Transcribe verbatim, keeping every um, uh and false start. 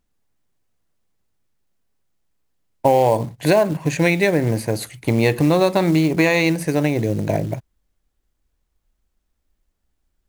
Oo, güzel. Hoşuma gidiyor benim mesela Squid Game. Yakında zaten bir, bir ay yeni sezona geliyordu galiba.